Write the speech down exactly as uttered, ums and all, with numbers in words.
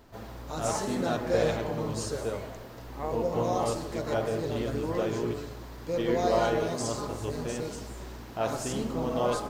assim na terra como no céu. O pão nosso de cada dia nos dai hoje, perdoai as nossas ofensas, assim como nós